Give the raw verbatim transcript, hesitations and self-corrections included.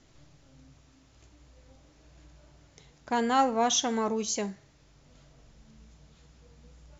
канал ваша маруся